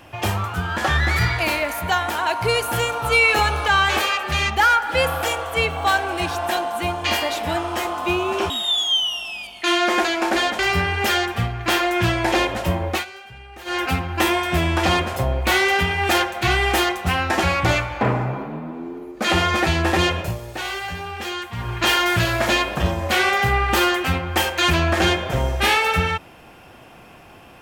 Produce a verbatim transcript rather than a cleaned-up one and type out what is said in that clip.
Erst da küssen sie und dann, da wissen sie von nichts und sind verschwunden wie.